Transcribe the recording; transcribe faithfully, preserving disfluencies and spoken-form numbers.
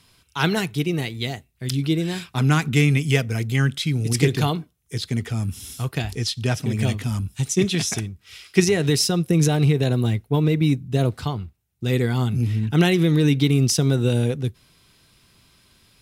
I'm not getting that yet. Are you getting that? I'm not getting it yet, but I guarantee you when it's we get to come. It's going to come. Okay. It's definitely going to come. come. That's interesting. Because, yeah, there's some things on here that I'm like, well, maybe that'll come later on. Mm-hmm. I'm not even really getting some of the, the